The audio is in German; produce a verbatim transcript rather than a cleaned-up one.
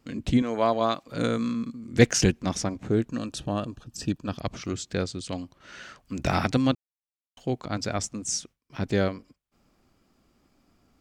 Tino Wawra ähm, wechselt nach Sankt Pölten und zwar im Prinzip nach Abschluss der Saison. Und da hatte man Druck. Also erstens hat er